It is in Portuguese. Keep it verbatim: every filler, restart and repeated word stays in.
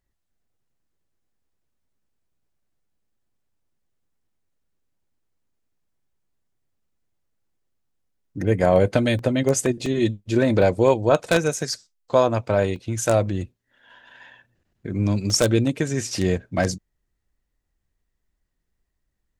Legal, eu também, também gostei de, de lembrar. Vou, vou atrás dessa escola na praia, quem sabe? Eu não, não sabia nem que existia, mas